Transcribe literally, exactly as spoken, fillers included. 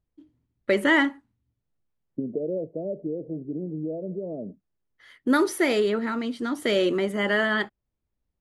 Pois é. Interessante, esses gringos vieram de onde? Não sei, eu realmente não sei, mas era.